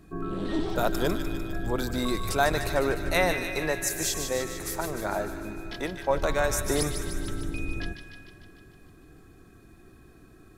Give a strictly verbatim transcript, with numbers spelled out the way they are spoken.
Da drin wurde die kleine Carol Ann in der Zwischenwelt gefangen gehalten. In Poltergeist, dem